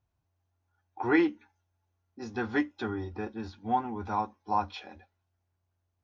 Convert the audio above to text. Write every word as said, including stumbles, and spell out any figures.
Great is the victory that is won without bloodshed.